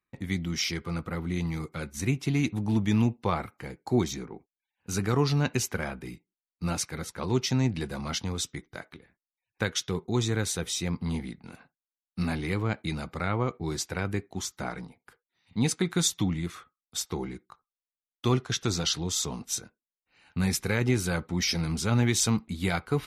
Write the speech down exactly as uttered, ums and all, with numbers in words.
ведущая по направлению от зрителей в глубину парка, к озеру, загорожена эстрадой, наскоро сколоченной для домашнего спектакля. Так что озеро совсем не видно. Налево и направо у эстрады кустарник. Несколько стульев, столик. Только что зашло солнце. На эстраде за опущенным занавесом Яков